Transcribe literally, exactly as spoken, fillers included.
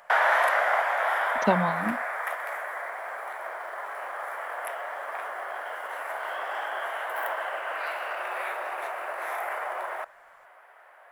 Tamam.